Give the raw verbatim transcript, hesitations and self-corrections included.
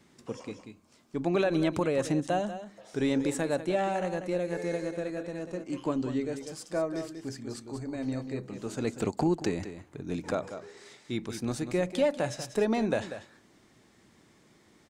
Porque yo pongo a la niña por allá sentada, pero ella empieza a gatear, a gatear, a gatear, a gatear, a gatear, a gatear, y cuando llega a estos cables, pues si los coge me da miedo que de pronto se electrocute, pues delicado. Y pues no se queda quieta, esa es tremenda.